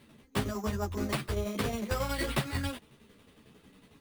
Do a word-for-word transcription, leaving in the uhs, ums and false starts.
no vuelvo a cometer errores.